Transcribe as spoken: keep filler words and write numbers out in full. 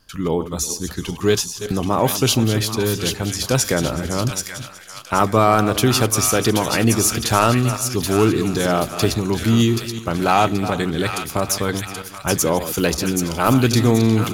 to Load, was ist Nickel to Grid, nochmal auffrischen möchte, der kann sich das gerne anhören. Aber natürlich hat sich seitdem auch einiges getan, sowohl in der Technologie, beim Laden, bei den Elektrofahrzeugen, als auch vielleicht in den Rahmenbedingungen.